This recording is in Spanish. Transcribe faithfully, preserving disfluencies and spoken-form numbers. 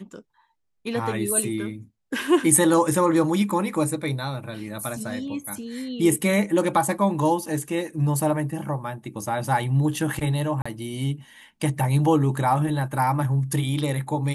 Y lo tengo Ay, igualito. sí. Y se lo, se volvió muy icónico ese peinado en realidad para esa Sí, época. Y es sí. que lo que pasa con Ghost es que no solamente es romántico, ¿sabes? O sea, hay muchos géneros allí que están involucrados en la trama, es un thriller, es comedia.